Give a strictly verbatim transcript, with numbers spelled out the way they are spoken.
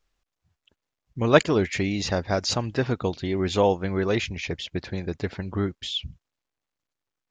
Molecular trees have had some difficulty resolving relationships between the different groups.